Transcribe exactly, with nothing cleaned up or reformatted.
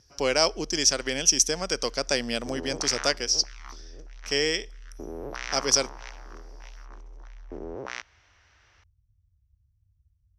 poder utilizar bien el sistema te toca timear muy bien tus ataques, que a pesar